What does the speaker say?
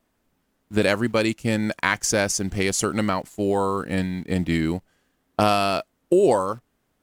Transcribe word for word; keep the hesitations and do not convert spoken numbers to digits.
that everybody can access and pay a certain amount for and, and do, uh, or